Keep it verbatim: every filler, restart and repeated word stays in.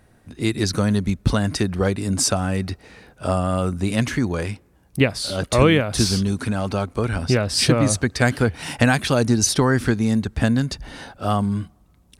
It is going to be planted right inside uh, the entryway. Yes. Uh, to, oh, yes. To the new Canal Dock Boathouse. Yes. Should uh, be spectacular. And actually, I did a story for The Independent um,